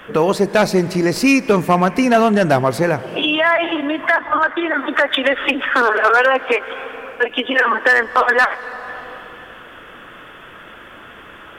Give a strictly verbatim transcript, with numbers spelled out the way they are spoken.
¿Vos estás en Chilecito, en Famatina? ¿Dónde andás, Marcela? Y ahí, mitad Famatina, mitad Chilecito. La verdad es que no quisiéramos estar en todos lados.